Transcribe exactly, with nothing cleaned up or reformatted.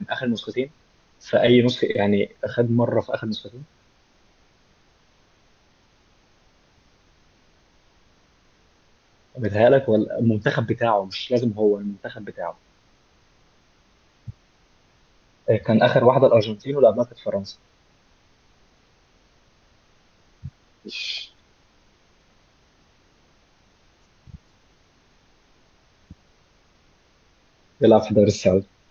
من اخر نسختين في اي نسخه، يعني خد مره في اخر نسختين. بيتهيألك ولا المنتخب بتاعه؟ مش لازم هو المنتخب بتاعه. آه، كان اخر واحده الارجنتين واللي قبلها كانت فرنسا. مش بيلعب في الدوري السعودي.